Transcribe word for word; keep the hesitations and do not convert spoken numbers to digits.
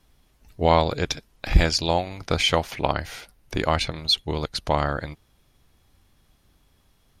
While it has long the shelf life, the items will expire in